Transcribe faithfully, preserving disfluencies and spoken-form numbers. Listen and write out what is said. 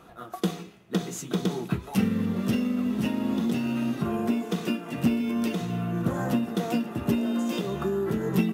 Uh, let me see you move.